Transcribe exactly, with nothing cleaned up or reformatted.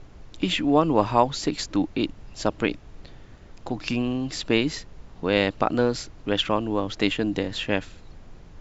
Each one will house six to eight separate cooking spaces where partner restaurants will station their chefs